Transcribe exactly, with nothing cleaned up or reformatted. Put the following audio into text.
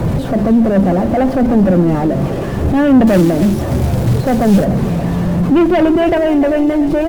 स्वतंत्र झाला, त्याला स्वातंत्र्य मिळालं. नाव इंडिपेंडन्स, स्वतंत्र. We celebrate our independence day